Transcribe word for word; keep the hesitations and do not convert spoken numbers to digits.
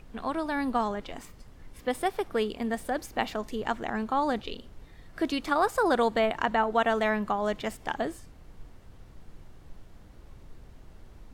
an otolaryngologist, specifically in the subspecialty of laryngology. Could you tell us a little bit about what a laryngologist does?